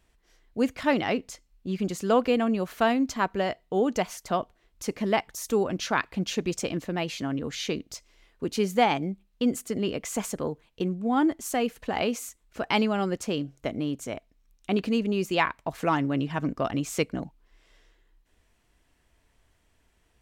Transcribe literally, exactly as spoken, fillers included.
With Conote, you can just log in on your phone, tablet, or desktop to collect, store, and track contributor information on your shoot, which is then instantly accessible in one safe place for anyone on the team that needs it. And you can even use the app offline when you haven't got any signal.